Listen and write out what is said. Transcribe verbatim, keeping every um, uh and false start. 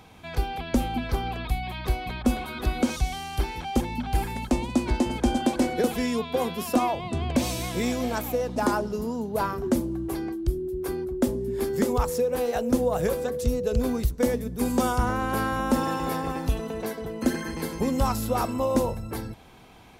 Eu vi o pôr do sol e o nascer da lua. Vi uma sereia nua refletida no espelho do mar. O nosso amor